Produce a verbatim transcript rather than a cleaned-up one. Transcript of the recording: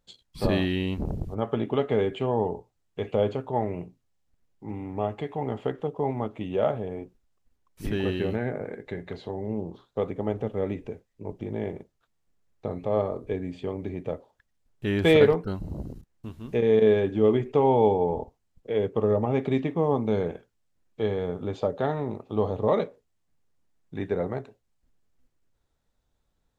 O sea, Sí, una película que de hecho está hecha con, más que con efectos, con maquillaje y sí, cuestiones eh, que, que son prácticamente realistas. No tiene tanta edición digital. Pero exacto. Ujú. eh, yo he visto eh, programas de críticos donde eh, le sacan los errores, literalmente.